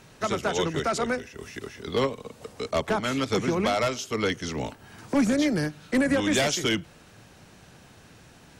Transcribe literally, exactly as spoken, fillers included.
Κάμε φτάσαμε όπου φτάσαμε. Όχι, όχι, όχι. Εδώ από μένα θα βρει μπαράζ στο λαϊκισμό. Όχι, δεν είναι. Είναι διαπίστωση.